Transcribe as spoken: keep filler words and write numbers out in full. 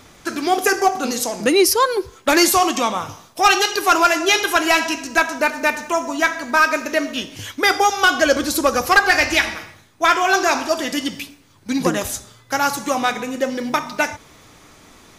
tëdd moom seen bopp dañuy sonn. dañuy sonn. dañuy sonn Joma xoolal ñetti fan wala ñeenti fan yaa ngi ci dat dat dat togg yàq baagante dem kii mais boo màggale ba ci suba ga farata ga jeex na waa doo la nga am ci oto yi te ñibbi duñ ko def kalaasu Joma gi dañuy dem ni mbatt dak